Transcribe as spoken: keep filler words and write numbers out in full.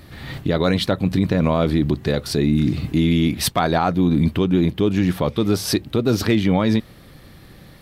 E agora a gente está com trinta e nove botecos aí, e espalhado em, todo, em todos os de fora, todas, todas as regiões.